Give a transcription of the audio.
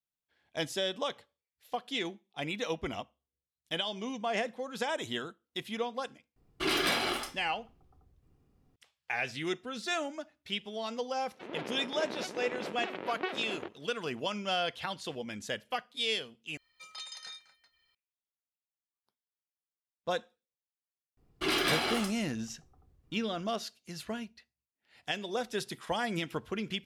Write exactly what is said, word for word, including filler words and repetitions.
and said, look, fuck you. I need to open up and I'll move my headquarters out of here if you don't let me. Now, as you would presume, people on the left, including legislators, went, fuck you. Literally, one uh, councilwoman said, fuck you. But the thing is, Elon Musk is right. And the left is decrying him for putting people